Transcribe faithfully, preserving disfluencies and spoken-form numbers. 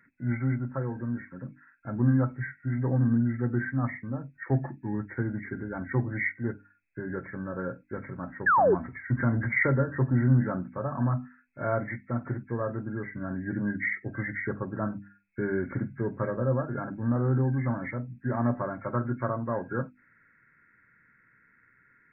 yüzde yüz detay olduğunu düşünüyorum. Yani bunun yaklaşık yüzde onunu, yüzde beşini aslında çok tehlikeli, yani çok riskli yatırımlara yatırmak çok daha mantıklı. Çünkü yani düşse de çok üzülmeyeceğim bir para ama eğer cidden kriptolarda biliyorsun yani yirmi üç otuz üç yapabilen e, kripto paraları var. Yani bunlar öyle olduğu zaman işte bir ana paran kadar bir paran daha oluyor.